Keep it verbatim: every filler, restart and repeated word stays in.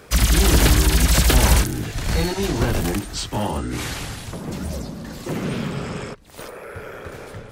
Enemy Revenant spawned.